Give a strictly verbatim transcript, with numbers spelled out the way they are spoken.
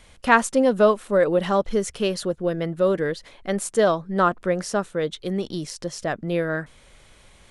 Casting a vote for it would help his case with women voters and still not bring suffrage in the East a step nearer.